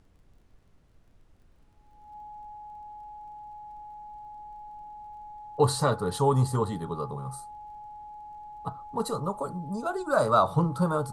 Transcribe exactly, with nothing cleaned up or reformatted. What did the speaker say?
おっしゃるとおり承認してほしいということだと思います。まあ、もちろん残りに割ぐらいは本当に迷って